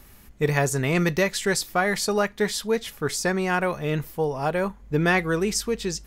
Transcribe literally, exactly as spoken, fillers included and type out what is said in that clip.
It has an ambidextrous fire selector switch for semi-auto and full auto. The mag release switch is